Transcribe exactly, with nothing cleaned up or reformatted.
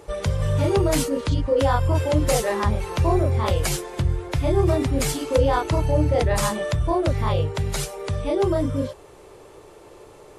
Hello मंजूर जी, कोई आपको फोन कर रहा है, फोन उठाए। हेलो मंजूर जी, कोई आपको फोन कर रहा है, फोन उठाए। हेलो मंजूर